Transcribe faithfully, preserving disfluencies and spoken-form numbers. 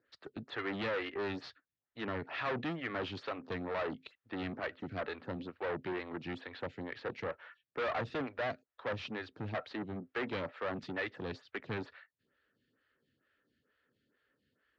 to E A is, you know, how do you measure something like the impact you've had in terms of well-being, reducing suffering, et cetera? But I think that question is perhaps even bigger for antinatalists, because